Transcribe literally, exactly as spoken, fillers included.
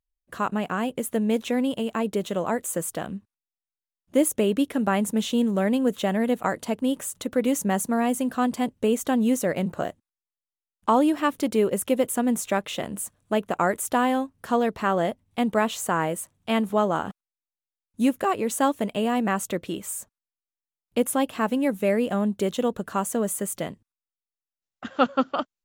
caught my eye is the Midjourney A I digital art system. This baby combines machine learning with generative art techniques to produce mesmerizing content based on user input. All you have to do is give it some instructions, like the art style, color palette, and brush size, and voila! You've got yourself an A I masterpiece. It's like having your very own digital Picasso assistant.